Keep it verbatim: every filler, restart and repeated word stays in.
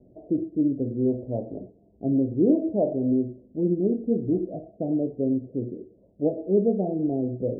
fixing the real problem. And the real problem is we need to look at some of them triggers, whatever they may be.